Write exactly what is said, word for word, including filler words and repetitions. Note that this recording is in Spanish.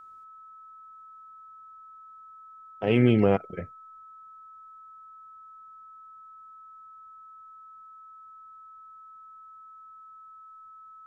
Ay, mi madre.